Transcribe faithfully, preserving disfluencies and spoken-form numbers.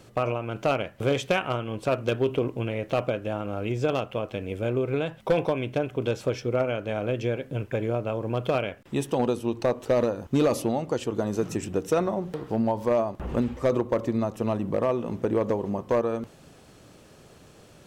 parlamentare. Veștea a anunțat debutul unei etape de analiză la toate nivelurile, concomitent cu desfășurarea de alegeri în perioada următoare. Este un rezultat care ni-l asumăm ca și organizație județeană. Vom avea în cadrul Partidului Național Liberal în perioada următoare